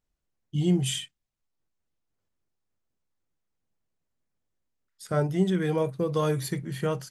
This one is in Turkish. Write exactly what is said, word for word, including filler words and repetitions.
İyiymiş. Sen deyince benim aklıma daha yüksek bir fiyat